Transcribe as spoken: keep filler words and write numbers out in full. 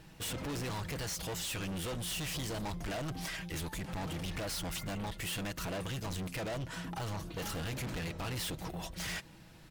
se poser en catastrophe sur une zone suffisamment plane. Les occupants du biplace ont finalement pu se mettre à l'abri dans une cabane avant d'être récupérés par les secours.